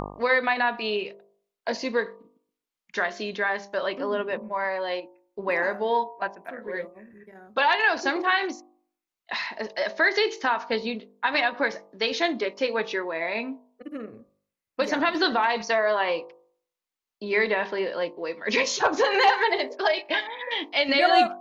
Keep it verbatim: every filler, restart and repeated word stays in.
where it might not be a super dressy dress, but like mm-hmm. a little bit more like wearable. Yeah. That's a better word. Yeah. But I don't know, sometimes at first it's tough because you, I mean, of course, they shouldn't dictate what you're wearing, mm-hmm. but yeah. sometimes the vibes are like, you're definitely like way more dressed up than them, and it's like, and they're like,